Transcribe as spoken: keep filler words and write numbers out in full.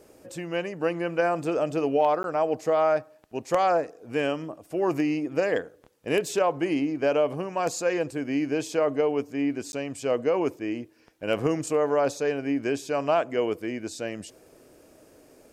too many, bring them down to unto the water, and I will try will try them for thee there. And it shall be that of whom I say unto thee, this shall go with thee, the same shall go with thee. And of whomsoever I say unto thee, this shall not go with thee, the same shall